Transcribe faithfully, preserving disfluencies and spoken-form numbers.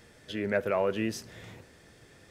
methodologies.